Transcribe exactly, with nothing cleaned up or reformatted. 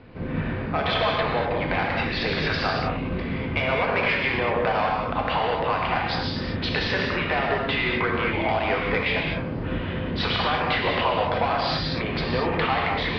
I just wanted to welcome you back to Safe Society. And I want to make sure you know about Apollo Podcasts, specifically founded to bring you audio fiction. Subscribing to Apollo Plus means no time-consuming